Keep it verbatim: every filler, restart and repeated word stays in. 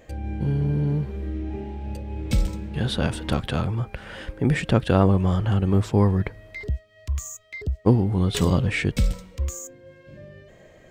Mm, guess I have to talk to Agumon. Maybe I should talk to Agumon how to move forward. Oh, well, that's a lot of shit.